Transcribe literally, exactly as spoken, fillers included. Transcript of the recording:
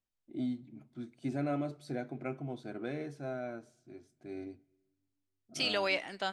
Y pues quizá nada más pues, sería comprar como cervezas, este, Sí, lo ah, voy a, entonces